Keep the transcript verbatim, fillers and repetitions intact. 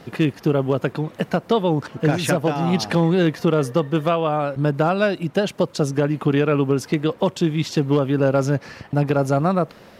która była taką etatową Kasia, zawodniczką, ta. która zdobywała medale i też podczas gali Kuriera Lubelskiego oczywiście była wiele razy nagradzana.